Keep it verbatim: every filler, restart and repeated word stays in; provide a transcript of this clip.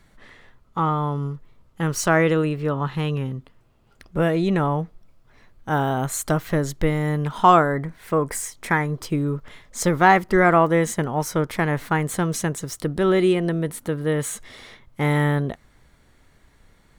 Um, and I'm sorry to leave you all hanging, but you know, uh, stuff has been hard. Folks trying to survive throughout all this and also trying to find some sense of stability in the midst of this. And